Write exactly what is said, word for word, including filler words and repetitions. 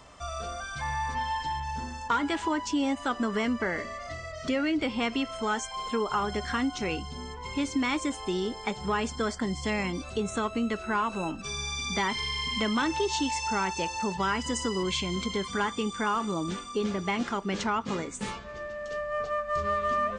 On the fourteenth of November, during the heavy floods throughout the country, His Majesty advised those concerned in solving the problem that the Monkey Chicks project provides a solution to the flooding problem in the Bangkok metropolis.